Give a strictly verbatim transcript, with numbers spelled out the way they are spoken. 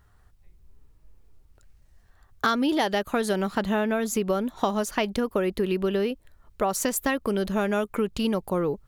আমি লাডাখৰ জনসাধাৰণৰ জীৱন সহজসাধ্য কৰি তুলিবলৈ প্ৰচেষ্টাৰ কোনো ধৰণৰ ক্ৰুটি নকৰোঁ।